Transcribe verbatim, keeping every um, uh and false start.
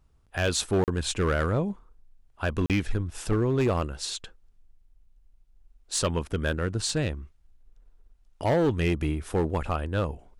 As for Mister Arrow, I believe him thoroughly honest. Some of the men are the same. All may be, for what I know.